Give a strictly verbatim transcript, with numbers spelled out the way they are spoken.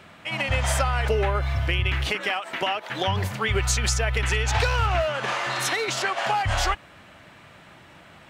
Aiden inside four, Baining kick out Buck, long three with two seconds is good! Tisha Buck.